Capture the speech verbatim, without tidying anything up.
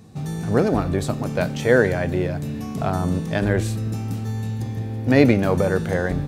I really want to do something with that cherry idea, um, and there's maybe no better pairing